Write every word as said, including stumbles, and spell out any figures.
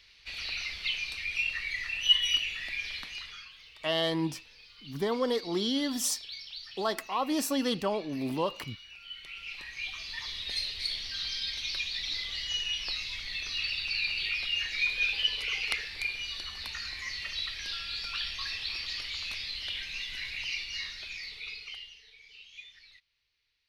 And then when it leaves, like, obviously they don't look...